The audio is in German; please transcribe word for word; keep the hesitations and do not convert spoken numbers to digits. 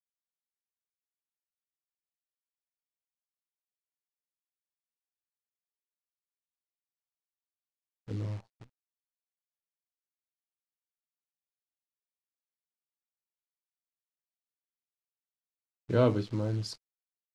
Genau. Ja, aber ich meine, es